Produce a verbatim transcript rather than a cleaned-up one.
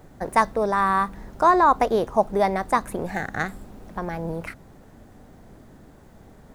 หลังจากตุลาก็รอไปอีกหกเดือนนับจากสิงหาประมาณนี้ค่ะ